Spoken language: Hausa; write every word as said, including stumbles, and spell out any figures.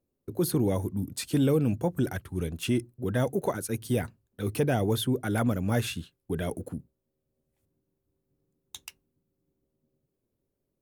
da kusurwa hudu cikin launin purple a turance, guda uku a tsakiya ɗauke da wasu alamar mashi guda uku.